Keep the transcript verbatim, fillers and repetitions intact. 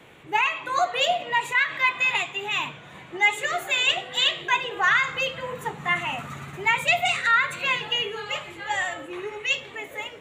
वह तो भी नशा करते रहते हैं। नशों से एक परिवार भी टूट सकता है। नशे से आजकल के युवक युवक